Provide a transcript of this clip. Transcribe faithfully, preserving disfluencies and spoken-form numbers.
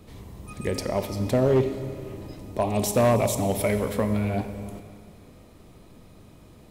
Go to Alpha Centauri, Barnard Star, that's an old favourite from uh,